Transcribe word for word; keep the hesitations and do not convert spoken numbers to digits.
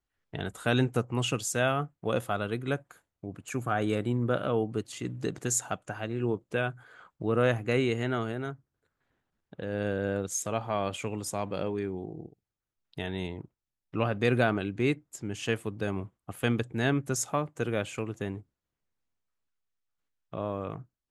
يعني تخيل انت اتناشر ساعة واقف على رجلك وبتشوف عيانين بقى وبتشد بتسحب تحاليل وبتاع، ورايح جاي هنا وهنا. أه الصراحة شغل صعب قوي، ويعني الواحد بيرجع من البيت مش شايف قدامه حرفيا، بتنام تصحى ترجع الشغل تاني. اه